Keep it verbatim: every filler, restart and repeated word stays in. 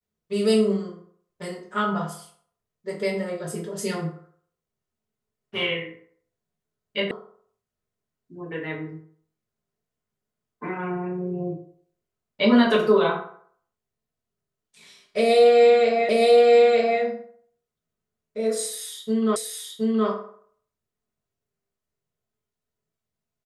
Viven en ambas, depende de la situación. Eh, esto muy terrible. Mm, es una tortuga. Eh, eh, es no, no.